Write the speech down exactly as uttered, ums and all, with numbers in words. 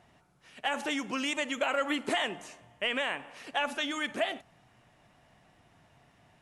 After you believe it, you gotta repent. Amen. After you repent,